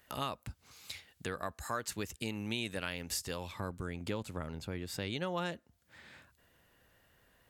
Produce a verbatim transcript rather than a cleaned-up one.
up, there are parts within me that I am still harboring guilt around. And so I just say, you know what?